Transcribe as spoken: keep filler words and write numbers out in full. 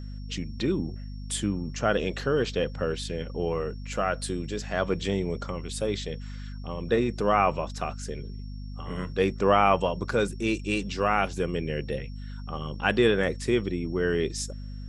you do to try to encourage that person or try to just have a genuine conversation, um, they thrive off toxicity. Um, mm-hmm. They thrive off because it, it drives them in their day. Um, I did an activity where it's